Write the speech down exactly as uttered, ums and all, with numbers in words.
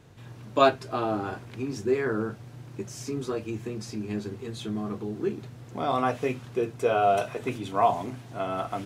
But uh, he's there. It seems like he thinks he has an insurmountable lead. Well, and I think that uh, I think he's wrong. Uh, I'm